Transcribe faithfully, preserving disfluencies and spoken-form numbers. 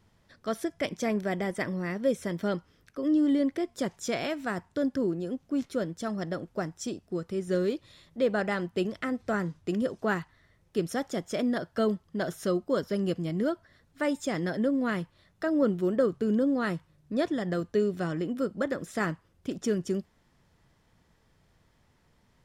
có sức cạnh tranh và đa dạng hóa về sản phẩm, cũng như liên kết chặt chẽ và tuân thủ những quy chuẩn trong hoạt động quản trị của thế giới để bảo đảm tính an toàn, tính hiệu quả, kiểm soát chặt chẽ nợ công, nợ xấu của doanh nghiệp nhà nước, vay trả nợ nước ngoài, các nguồn vốn đầu tư nước ngoài, nhất là đầu tư vào lĩnh vực bất động sản, thị trường chứng